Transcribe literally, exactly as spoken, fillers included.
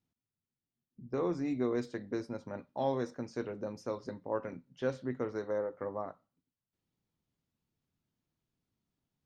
Those egoistic businessmen always consider themselves important just because they wear a cravat.